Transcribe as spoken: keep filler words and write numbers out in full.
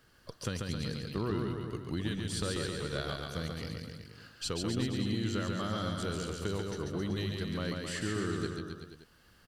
thinking it through, but we didn't say it without thinking. So we need to use our minds as a filter. We need to make sure that